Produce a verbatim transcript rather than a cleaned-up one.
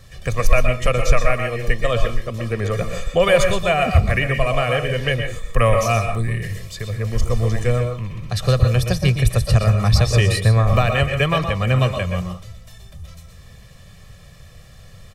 que és bastant mitja hora de xerrar i jo entenc que la gent canvi d'emissora. Molt bé, escolta, amb carinyo per la mar, evidentment, però clar, vull dir, si la gent busca música... Escolta, però no estàs dient que estàs xerrant massa pel tema? Va, anem al tema, anem al tema.